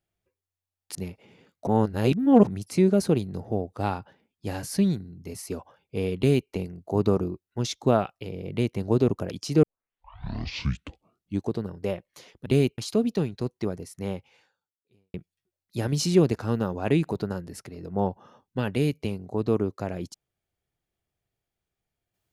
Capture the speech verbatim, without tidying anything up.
ですね、この内モール密輸ガソリンの方が安いんですよ。えー、れいてんごドル、もしくは、えー、れいてんごドルからいちドル安いということなので、人々にとってはですね、闇市場で買うのは悪いことなんですけれども、まあ、れいてんごドルからいち